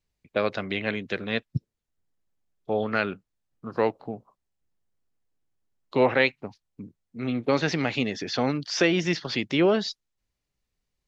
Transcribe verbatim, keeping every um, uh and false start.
conectado también al internet o una Roku. Correcto. Entonces, imagínense, son seis dispositivos